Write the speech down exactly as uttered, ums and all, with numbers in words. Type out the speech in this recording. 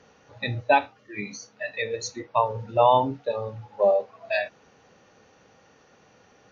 in factories and eventually found long-term work at